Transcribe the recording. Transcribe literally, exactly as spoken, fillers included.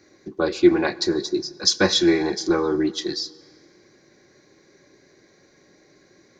by human activities, especially in its lower reaches.